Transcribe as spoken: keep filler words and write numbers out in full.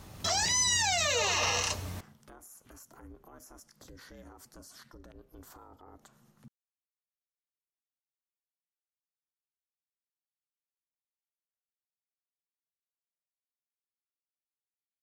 Das ist ein äußerst klischeehaftes Studentenfahrrad.